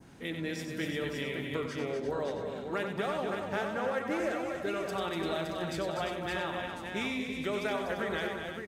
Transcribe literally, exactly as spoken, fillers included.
In this video game virtual world, Rendon had no idea that Otani left until right now. He goes out every night.